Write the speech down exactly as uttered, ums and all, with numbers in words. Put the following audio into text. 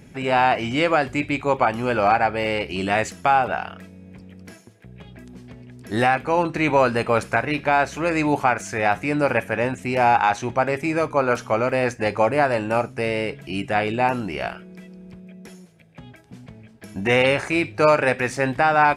y lleva el típico pañuelo árabe y la espada. La Country Ball de Costa Rica suele dibujarse haciendo referencia a su parecido con los colores de Corea del Norte y Tailandia. De Egipto, representada